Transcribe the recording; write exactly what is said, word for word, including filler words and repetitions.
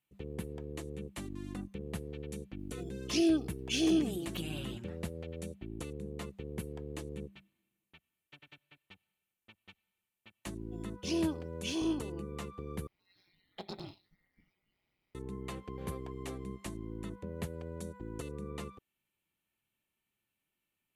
Mini game.